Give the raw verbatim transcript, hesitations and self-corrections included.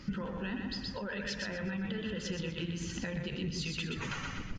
programs or experimental facilities at the Institute.